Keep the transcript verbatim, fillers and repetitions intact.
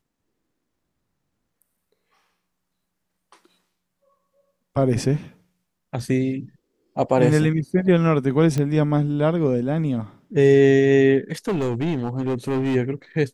Parece. Así En el aparece. hemisferio norte, ¿cuál es el día más largo del año? Eh, esto lo vimos el otro día, creo que es